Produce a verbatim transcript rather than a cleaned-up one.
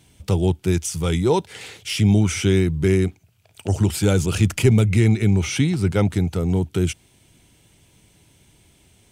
מטרות צבאיות, שימוש באוכלוסייה אזרחית כמגן אנושי, זה גם כן טענות